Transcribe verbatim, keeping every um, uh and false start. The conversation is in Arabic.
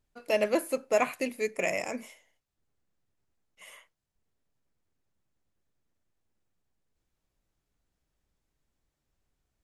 انا بس اقترحت الفكرة يعني.